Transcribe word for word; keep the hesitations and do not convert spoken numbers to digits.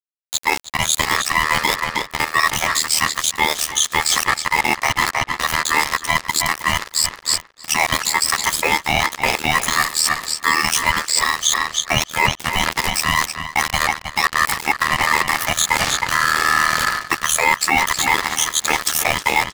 Start to fight on.